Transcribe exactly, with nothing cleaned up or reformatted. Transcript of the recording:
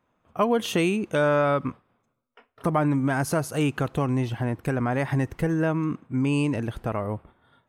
اول شيء طبعا مع اساس اي كرتون نيجي حنتكلم عليه، حنتكلم مين اللي اخترعه.